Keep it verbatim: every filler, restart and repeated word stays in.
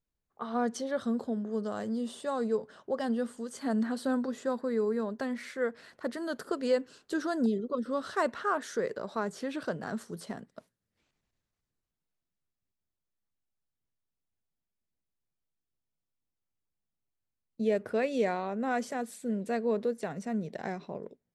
啊，其实很恐怖的，你需要游。我感觉浮潜它虽然不需要会游泳，但是它真的特别，就说你如果说害怕水的话，其实是很难浮潜的。也可以啊，那下次你再给我多讲一下你的爱好喽。